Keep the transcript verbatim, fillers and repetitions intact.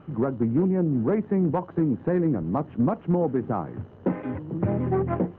rugby union, racing, boxing, sailing and much, much more besides.